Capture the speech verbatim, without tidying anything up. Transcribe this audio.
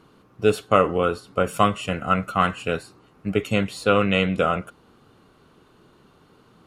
This part was, by function, unconscious, and became so named the unconscious.